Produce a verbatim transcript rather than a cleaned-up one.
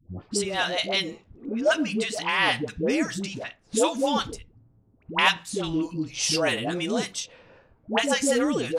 See, now, and let me just add, the Bears' defense, so vaunted, absolutely shredded. I mean, Lynch, as I said earlier,